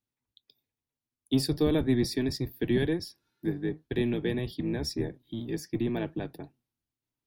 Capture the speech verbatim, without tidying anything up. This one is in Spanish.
Hizo todas las divisiones inferiores, desde Pre-Novena en Gimnasia y Esgrima La Plata.